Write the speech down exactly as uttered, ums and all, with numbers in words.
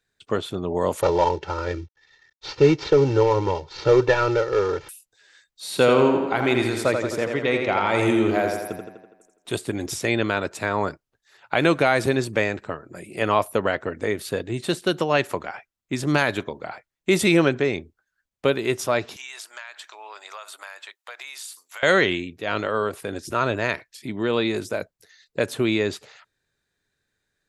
person in the world for a long time. Stayed so normal, so down to earth. So, I mean, he's just like this everyday guy who has the, just an insane amount of talent. I know guys in his band currently and off the record, they've said he's just a delightful guy. He's a magical guy. He's a human being, but it's like he is magical and he loves magic, but he's very down to earth and it's not an act. He really is that. That's who he is.